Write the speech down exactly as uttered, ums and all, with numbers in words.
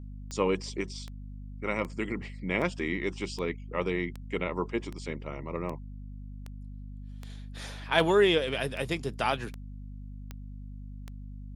So it's it's gonna have they're gonna be nasty. It's just like, are they gonna ever pitch at the same time? I don't know. I worry. I, I think the Dodgers